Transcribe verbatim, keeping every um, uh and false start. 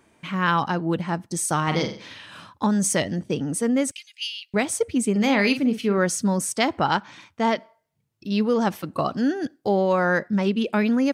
how I would have decided on certain things. And there's going to be recipes in there, even if you're a small stepper, that you will have forgotten or maybe only